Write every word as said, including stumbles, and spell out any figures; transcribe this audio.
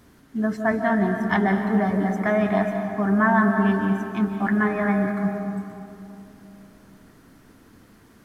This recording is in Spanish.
Los faldones a la altura de las caderas formaban pliegues en forma de abanico.